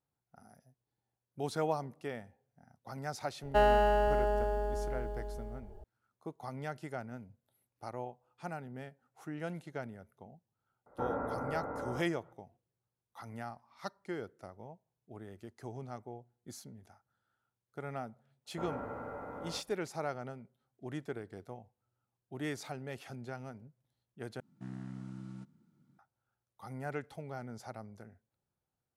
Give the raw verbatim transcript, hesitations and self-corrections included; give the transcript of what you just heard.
모세와 함께 광야 사십 년을 걸었던 이스라엘 백성은 그 광야 기간은 바로 하나님의 훈련 기간이었고 또 광야 교회였고 광야 학교였다고 우리에게 교훈하고 있습니다. 그러나 지금 이 시대를 살아가는 우리들에게도 우리의 삶의 현장은 여전히 광야를 통과하는 사람들,